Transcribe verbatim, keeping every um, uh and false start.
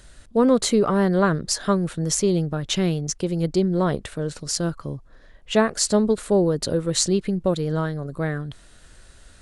One or two iron lamps hung from the ceiling by chains, giving a dim light for a little circle. Jacques stumbled forwards over a sleeping body lying on the ground.